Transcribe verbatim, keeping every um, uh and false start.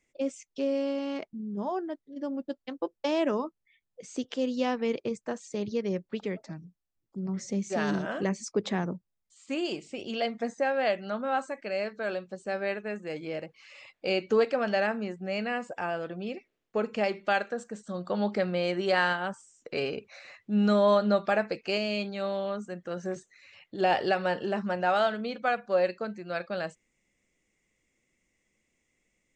Es que no, no he tenido mucho tiempo, pero sí quería ver esta serie de Bridgerton. No sé si Ya. la has escuchado. Sí, sí, y la empecé a ver, no me vas a creer, pero la empecé a ver desde ayer. Eh, tuve que mandar a mis nenas a dormir porque hay partes que son como que medias, eh, no, no para pequeños, entonces la, la ma- las mandaba a dormir para poder continuar con las...